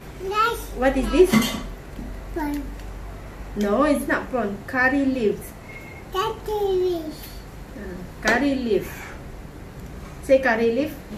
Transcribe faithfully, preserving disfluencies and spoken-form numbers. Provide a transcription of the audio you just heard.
What is this? Prawn. No, it's not prawn. Curry leaves. Curry leaf. Uh, curry leaf. Say curry leaf.